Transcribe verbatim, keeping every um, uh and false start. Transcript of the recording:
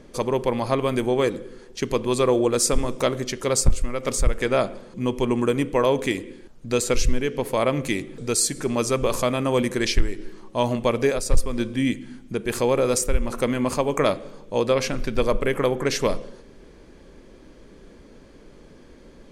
خبرو پر مهال باندې وویل چې په دوه زره ولسم کال کې چې کله سرشمیره تر سره کېده نو په لومړني پړاو کې د سرشمیرې په فارم کې د سیک مذهب خانه نه ولیکل شوی او هم پر دې اساس باندې دوی د پیښور د ستر محکمې مخه وکړه او دغه شانتي دغه پریکړه وکړه شو